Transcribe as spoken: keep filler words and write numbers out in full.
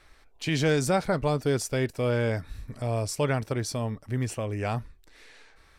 Čiže Záchraň planetu State to je uh, slogan, ktorý som vymyslel ja.